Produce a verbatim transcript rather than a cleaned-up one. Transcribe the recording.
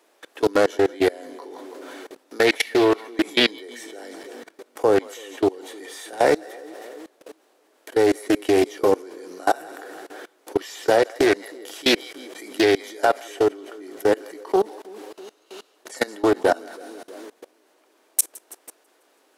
to measure the angle. Make sure the index line points towards this side. Place the gauge over the mark, push slightly and keep the gauge absolutely vertical, and we're done.